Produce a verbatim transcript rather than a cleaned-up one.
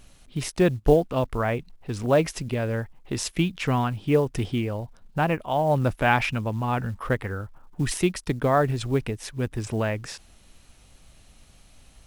He stood bolt upright, his legs together, his feet drawn heel to heel, not at all in the fashion of a modern cricketer, who seeks to guard his wickets with his legs.